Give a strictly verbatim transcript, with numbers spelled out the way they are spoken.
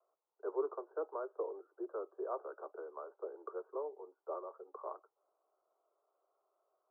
Er wurde Konzertmeister und später Theaterkapellmeister in Breslau und danach in Prag.